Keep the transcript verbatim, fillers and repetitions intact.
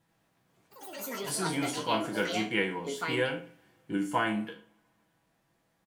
This is used to configure G P I Os. Here you will find